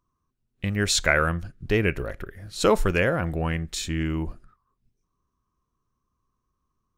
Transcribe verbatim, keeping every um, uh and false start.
in your Skyrim data directory. So for there, I'm going to